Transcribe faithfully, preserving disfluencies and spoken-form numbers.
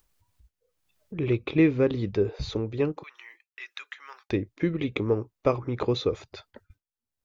Les clés valides sont bien connues et documentées publiquement par Microsoft.